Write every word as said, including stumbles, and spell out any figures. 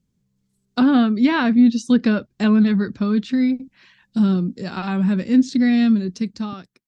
Um, yeah, if you just look up Ellen Everett Poetry, um, I have an Instagram and a TikTok.